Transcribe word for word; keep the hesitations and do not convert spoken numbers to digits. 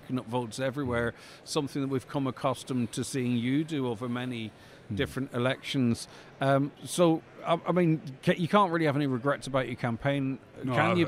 picking up votes everywhere, something that we've come accustomed to seeing you do over many mm. different elections. Um, so, I, I mean, you can't really have any regrets about your campaign, no, can I've, you?